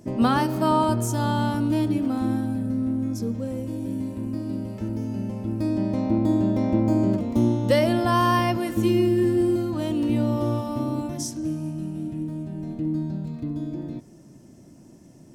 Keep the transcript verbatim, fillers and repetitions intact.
My thoughts are many miles away. They lie with you when you're asleep.